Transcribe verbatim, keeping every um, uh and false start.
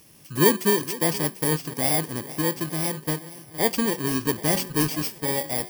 Good to express our prayers to God and a prayer to God, but ultimately the best basis for our